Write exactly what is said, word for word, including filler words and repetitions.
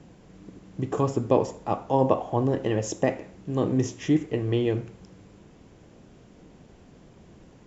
because the bouts are all about honour and respect not mischief and mayhem